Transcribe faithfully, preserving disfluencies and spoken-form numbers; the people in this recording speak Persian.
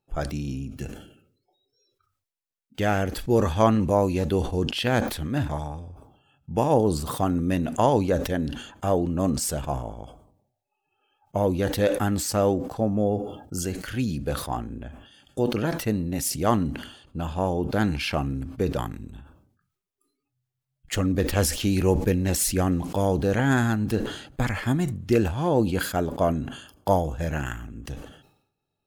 پدید. گرت برهان باید و حجت مها، باز خوان من آیة او ننسها. آیت انسوکم و ذکری بخوان، قدرت نسیان نهادنشان بدان. چون به تذکیر و به نسیان قادرند، بر همه دلهای خلقان قاهرند.